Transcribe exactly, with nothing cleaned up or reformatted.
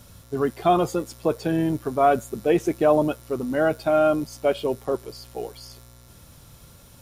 The Reconnaissance Platoon provides the basic element for the Maritime Special Purpose Force.